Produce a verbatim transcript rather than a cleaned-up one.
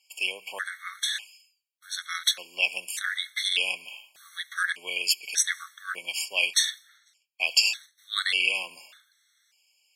The airport was about eleven thirty p m when we parted ways because they were boarding a flight at one a m